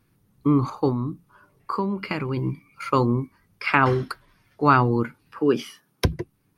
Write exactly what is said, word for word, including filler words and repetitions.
Nghwm, Cwm Cerwyn, Rhwng, Cawg, Gwawr, Pwyth.